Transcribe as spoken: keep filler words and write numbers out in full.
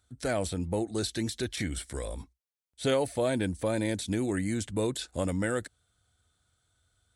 thousand boat listings to choose from. Sell, find, and finance new or used boats on America.